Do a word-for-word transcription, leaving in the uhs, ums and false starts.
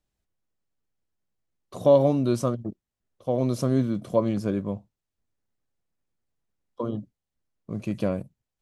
Trois rounds de cinq minutes. Trois rounds de cinq minutes ou de trois minutes, ça dépend. Trois minutes. Ok, carré.